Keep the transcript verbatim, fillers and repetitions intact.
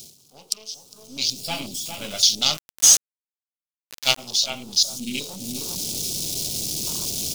otros mexicanos relacionados con Carlos Sainz Viejo.